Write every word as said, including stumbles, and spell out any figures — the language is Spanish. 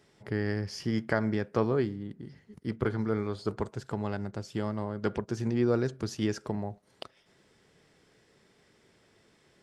que sí cambia todo y, y, por ejemplo en los deportes como la natación o deportes individuales, pues sí es como